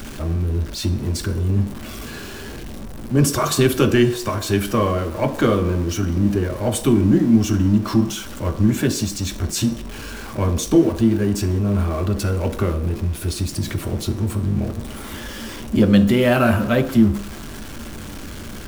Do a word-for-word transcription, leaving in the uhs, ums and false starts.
sammen med sin elskerinde. Men straks efter det, straks efter opgøret med Mussolini der, opstod en ny Mussolini-kult og et nyfascistisk parti, og en stor del af italienerne har aldrig taget opgøret med den fascistiske fortid. Hvorfor det, Morten? Jamen, det er der rigtig